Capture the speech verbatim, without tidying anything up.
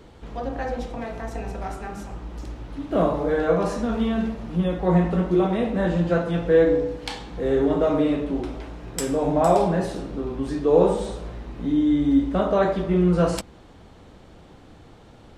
Conta pra gente como é que está sendo essa vacinação. Então, é, a vacina vinha, vinha correndo tranquilamente, né? A gente já tinha pego é, o andamento é, normal, né, dos idosos, e tanto a equipe de imunização